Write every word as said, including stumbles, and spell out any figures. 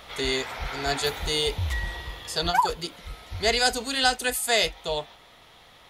Te, mannaggia te. Sono ancora di... Mi è arrivato pure l'altro effetto.